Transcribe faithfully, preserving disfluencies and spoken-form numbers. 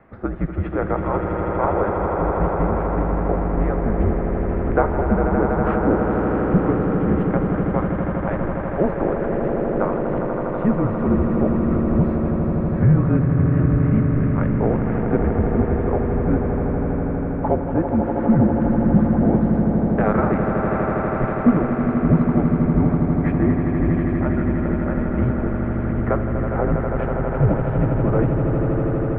Österliche Fischberger Art Wale auf Meer bewegen. Und da kommen wir dann wieder zum Spruch. Du würdest natürlich ganz einfach ein Ausdauertechnik nachdenken. Hier sollst du das auch bewusst höhere Intensitäten einbauen, damit du wirklich auch diese komplette Füllung des Brustkorbs erreichst. Die Füllung des Brustkorbs mit Luft stellt sich nichts anderes als eine Dehnung für die ganzen Teile der Struktur hier im Bereich